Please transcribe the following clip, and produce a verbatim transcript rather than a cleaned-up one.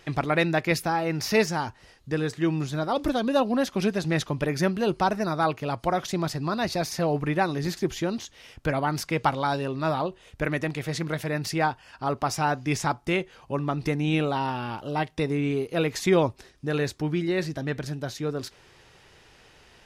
En parlarem d'aquesta encesa de les llums de Nadal, però també d'algunes cosetes més, com per exemple el Parc de Nadal, que la pròxima setmana ja s'obriran les inscripcions, però abans que parlar del Nadal, permetem que féssim referència al passat dissabte, on vam tenir la, l'acte d'elecció de les pubilles i també presentació dels